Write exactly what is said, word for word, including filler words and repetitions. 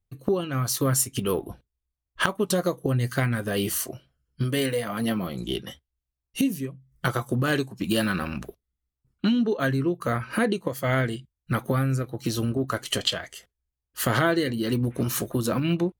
Alikuwa na wasiwasi kidogo. Hakutaka kuonekana dhaifu mbele ya wanyama wengine. Hivyo akakubali kupigana na mbu. Mbu aliruka hadi kwa fahali na kuanza kukizunguka kichwa chake. Fahali alijaribu kumfukuza mbu,